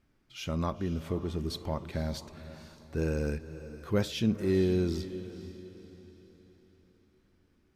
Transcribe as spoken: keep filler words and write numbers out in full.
shall not be in the focus of this podcast. The question is,